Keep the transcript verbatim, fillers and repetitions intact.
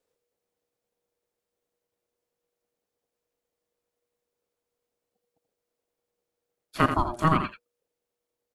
ค่าฟอร์มเท่าไหร่